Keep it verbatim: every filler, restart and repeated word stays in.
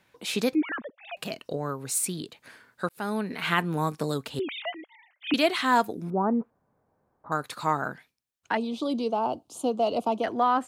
She didn't have a ticket or receipt. Her phone hadn't logged the location. She did have one parked car. I usually do that so that if I get lost